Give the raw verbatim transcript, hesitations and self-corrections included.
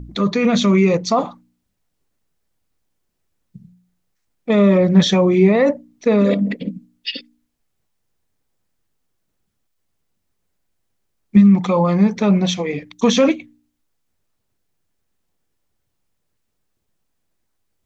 انت قلت لي نشويات صح؟ آه نشويات. آه من مكونات النشويات كشري.